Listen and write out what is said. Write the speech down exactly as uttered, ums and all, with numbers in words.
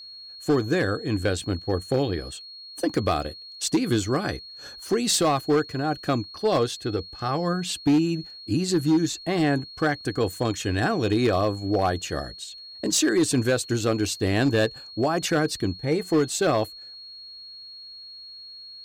for their investment portfolios. Think about it. Steve is right. Free software cannot come close to the power, speed, ease of use, and practical functionality of Y-Charts. And serious investors understand that Y-Charts can pay for itself